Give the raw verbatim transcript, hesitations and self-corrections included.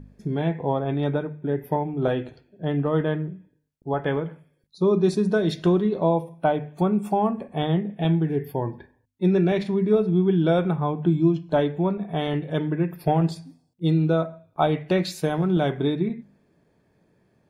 Mac or any other platform like Android and whatever. So this is the story of type one font and embedded font. In the next videos we will learn how to use type one and embedded fonts in the iText seven library.